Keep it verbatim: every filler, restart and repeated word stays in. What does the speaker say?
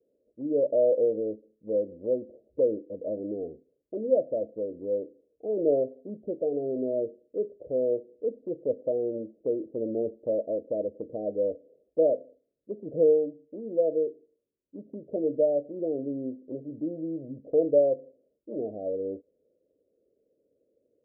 We are all over the great state of Illinois. And yes, I say great. I know, we pick on Illinois. It's cool. It's just a fun state for the most part outside of Chicago. But this is home. We love it. We keep coming back. We don't leave. And if we do leave, we come back. You know how it is.